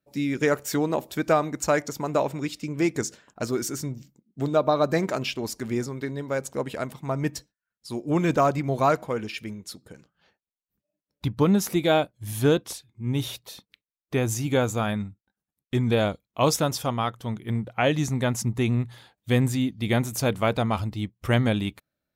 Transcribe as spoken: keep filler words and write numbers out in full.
die Reaktionen auf Twitter haben gezeigt, dass man da auf dem richtigen Weg ist. Also es ist ein wunderbarer Denkanstoß gewesen und den nehmen wir jetzt, glaube ich, einfach mal mit. So ohne da die Moralkeule schwingen zu können. Die Bundesliga wird nicht der Sieger sein in der Auslandsvermarktung, in all diesen ganzen Dingen, wenn sie die ganze Zeit weitermachen, die Premier League